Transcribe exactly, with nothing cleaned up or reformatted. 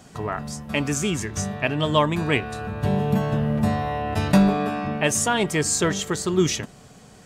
collapse and diseases at an alarming rate. As scientists search for solutions,